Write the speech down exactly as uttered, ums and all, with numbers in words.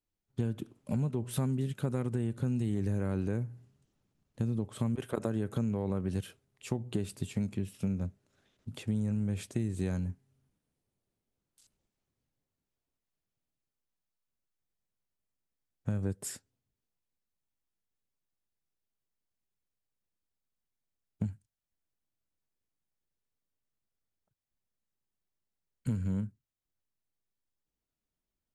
Ya, d- ama doksan bir kadar da yakın değil herhalde. Ya da doksan bir kadar yakın da olabilir. Çok geçti çünkü üstünden. iki bin yirmi beşteyiz yani. Evet. Hı hı. Hı.